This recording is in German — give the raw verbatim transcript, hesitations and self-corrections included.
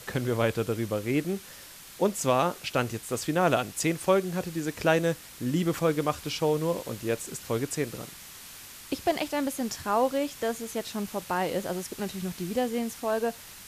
können wir weiter darüber reden. Und zwar stand jetzt das Finale an. Zehn Folgen hatte diese kleine, liebevoll gemachte Show nur und jetzt ist Folge zehn dran. Ich bin echt ein bisschen traurig, dass es jetzt schon vorbei ist. Also es gibt natürlich noch die Wiedersehensfolge,